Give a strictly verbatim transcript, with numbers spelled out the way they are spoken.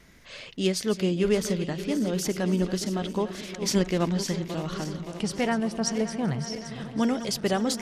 Y es lo que yo voy a seguir haciendo. Ese camino que se marcó es el que vamos a seguir trabajando. ¿Qué esperan de estas elecciones? Bueno, esperamos